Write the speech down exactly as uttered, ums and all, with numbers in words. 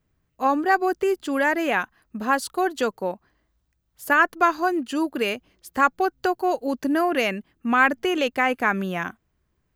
ᱚᱢᱨᱟᱵᱚᱛᱤ ᱪᱩᱲᱟᱹ ᱨᱮᱭᱟᱜ ᱵᱷᱟᱥᱠᱚᱨᱡᱚ ᱠᱚ ᱥᱟᱛᱵᱟᱦᱚᱱ ᱡᱩᱜᱽ ᱨᱮ ᱥᱛᱷᱟᱯᱚᱛᱛᱚ ᱠᱚ ᱩᱛᱱᱟᱹᱣ ᱨᱮᱱ ᱢᱟᱬᱛᱮ ᱞᱮᱠᱟᱭ ᱠᱟᱹᱢᱤᱭᱟ ᱾